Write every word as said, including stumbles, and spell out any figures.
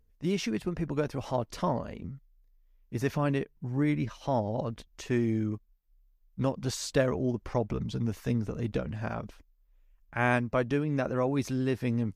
The issue is when people go through a hard time is they find it really hard to not just stare at all the problems and the things that they don't have. And by doing that, they're always living in